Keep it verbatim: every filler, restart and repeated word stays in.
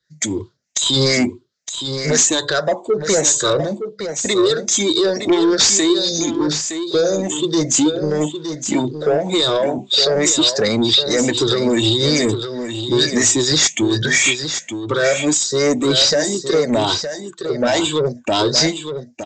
que, que você acaba compensando. Primeiro que eu, eu sei, eu sei quão fidedigno e o quão real são esses treinos e a metodologia desses estudos para você deixar de treinar com mais vontade